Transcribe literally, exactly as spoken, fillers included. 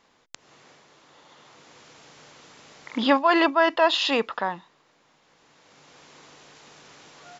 его либо это ошибка